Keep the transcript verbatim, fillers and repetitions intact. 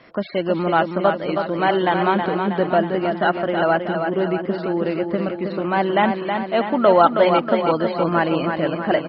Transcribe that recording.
ka sheegay munaasabad ay Soomaaliland maanta ugu dabaaldegayso afar iyo labaatan guuradii ka soo wareegatay markii Soomaaliland ay ku dhawaaqday inay ka goodo Soomaaliya inteeda kale